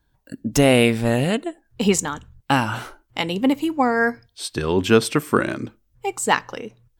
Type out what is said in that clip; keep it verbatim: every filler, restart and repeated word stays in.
David? He's not. Oh. And even if he were... Still just a friend. Exactly.